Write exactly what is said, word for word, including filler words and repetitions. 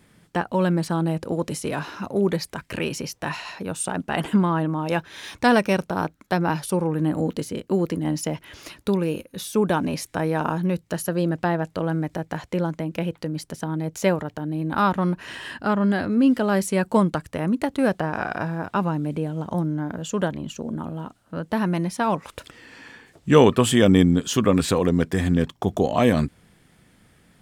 että olemme saaneet uutisia uudesta kriisistä jossain päin maailmaa. Ja tällä kertaa tämä surullinen uutisi, uutinen se tuli Sudanista ja nyt tässä viime päivät olemme tätä tilanteen kehittymistä saaneet seurata. Niin Aaron, Aaron minkälaisia kontakteja, mitä työtä Avainmedialla on Sudanin suunnalla tähän mennessä ollut? Joo, tosiaan niin Sudanissa olemme tehneet koko ajan